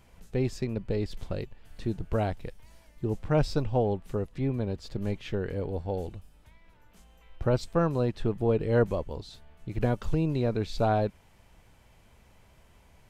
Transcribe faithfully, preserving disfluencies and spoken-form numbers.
facing the base plate to the bracket. You will press and hold for a few minutes to make sure it will hold. Press firmly to avoid air bubbles. You can now clean the other side.